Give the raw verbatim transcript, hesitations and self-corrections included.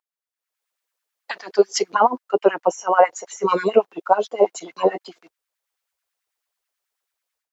Это тот сигнал, который посылается всему миру при каждой очередной ратификации.